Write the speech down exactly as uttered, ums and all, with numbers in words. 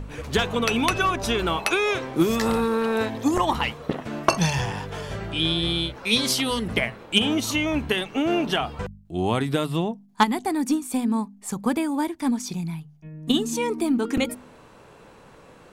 じゃあこの芋焼酎のううーウーロンハイ。い飲酒運転飲酒運転うんじゃ終わりだぞ。あなたの人生もそこで終わるかもしれない。飲酒運転撲滅。